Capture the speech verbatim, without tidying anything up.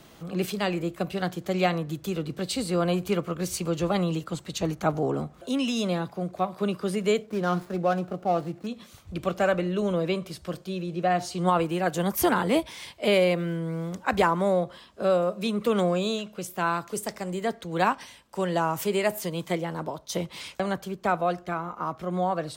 le finali dei campionati italiani di tiro di precisione e di tiro progressivo giovanili con specialità volo. In linea con, con i cosiddetti nostri buoni propositi di portare a Belluno eventi sportivi diversi, nuovi di raggio nazionale, ehm, abbiamo eh, vinto noi questa, questa candidatura con la Federazione Italiana Bocce. È un'attività volta a promuovere